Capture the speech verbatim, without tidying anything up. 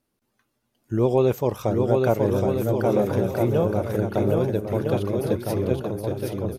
Luego de forjar Luego una de carrera en un club argentino, argentino en Deportes Concepción.